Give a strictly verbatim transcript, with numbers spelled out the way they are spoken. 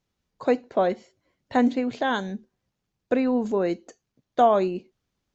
coedpoeth, Penrhiwllan, Briwfwyd, Doi.